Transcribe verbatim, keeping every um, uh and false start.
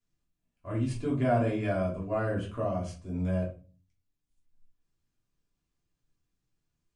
Or you still got a uh, the wires crossed and that